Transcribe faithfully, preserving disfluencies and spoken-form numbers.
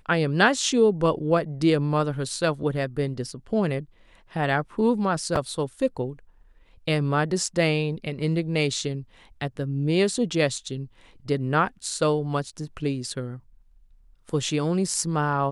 I am not sure but what dear mother herself would have been disappointed had I proved myself so fickle, and my disdain and indignation at the mere suggestion did not so much displease her, for she only smiled